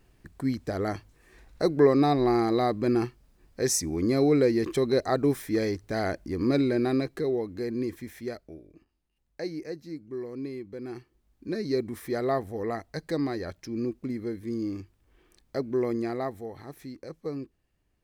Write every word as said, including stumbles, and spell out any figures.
kui ta la, egblɔ na lã la bena esi wònye wole ye tsɔ ge aɖo fiae ta yemele naneke wɔ ge nɛ fifia o. Eyi edzi gblɔ nɛ bena ne yeɖu fia la vɔ la, ekema yeatu nu kplii vevie. Egblɔ nya la vɔ hafi eƒe